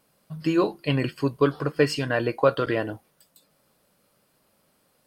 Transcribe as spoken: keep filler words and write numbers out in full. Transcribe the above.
Activo en el fútbol profesional ecuatoriano.